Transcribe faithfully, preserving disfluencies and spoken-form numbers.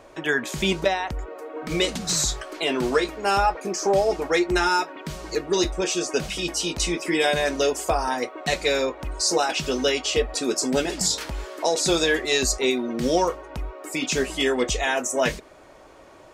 Standard feedback, mix, and rate knob control. The rate knob, it really pushes the P T two three nine nine Lo-Fi echo slash delay chip to its limits. Also, there is a warp feature here which adds like